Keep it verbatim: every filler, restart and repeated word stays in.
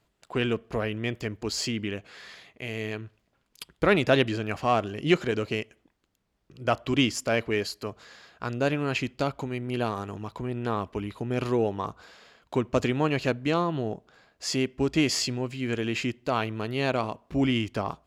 quello probabilmente è impossibile. Eh, però in Italia bisogna farle. Io credo che, da turista è questo, andare in una città come Milano, ma come Napoli, come Roma, col patrimonio che abbiamo, se potessimo vivere le città in maniera pulita,